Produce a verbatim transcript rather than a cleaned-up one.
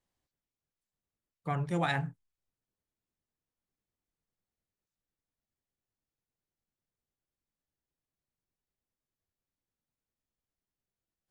Còn theo bạn?